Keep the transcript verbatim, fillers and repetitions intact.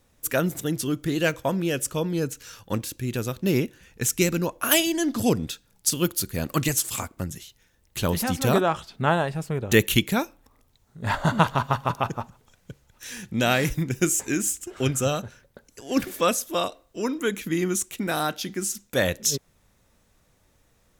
ganz dringend zurück, Peter, komm jetzt, komm jetzt. Und Peter sagt, nee, es gäbe nur einen Grund, zurückzukehren. Und jetzt fragt man sich, Klaus ich Dieter? Ich hab's mir gedacht. Nein, nein, ich hab's mir gedacht. Der Kicker? Nein, es ist unser unfassbar unbequemes, knatschiges Bett.